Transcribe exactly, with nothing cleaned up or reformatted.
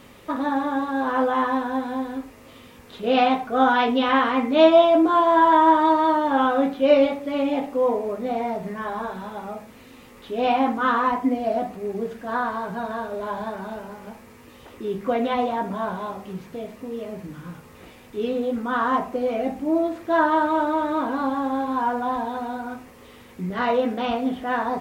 Че коня не мав, че цитку не знав, че мать не пускала. І коня я мав, і стежку я знав, і мати пускала. Найменша